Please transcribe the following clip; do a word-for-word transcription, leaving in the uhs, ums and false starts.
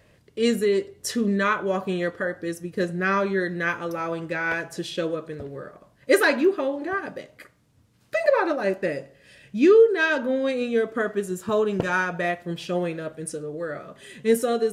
is it to not walk in your purpose because now you're not allowing God to show up in the world? It's like you holding God back. Think about it like that. You not going in your purpose is holding God back from showing up into the world. And so this